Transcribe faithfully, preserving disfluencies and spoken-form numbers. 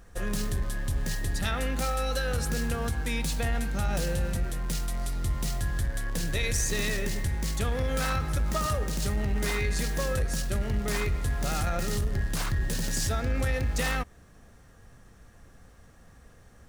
The town called us the North Beach Vampires, and they said, don't rock the boat, don't raise your voice, don't break the bottle. When the sun went down